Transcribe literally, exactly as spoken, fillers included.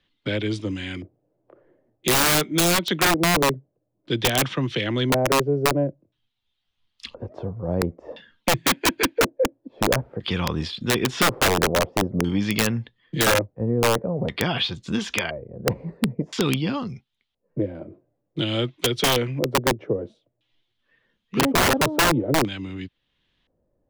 That is the man. Yeah, no, that's a great movie. The dad from Family Matters is in it. That's right. Shoot, I forget all these. Like, it's so funny to watch these movies again. Yeah. And you're like, oh my gosh, it's this guy. He's so young. Yeah. No, that's a that's a good choice. He was so young in that movie.